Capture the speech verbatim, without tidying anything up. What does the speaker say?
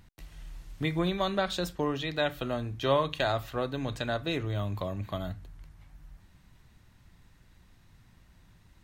میگوییم آن بخش از پروژه در فلان جا که افراد متنوعی روی آن کار میکنند.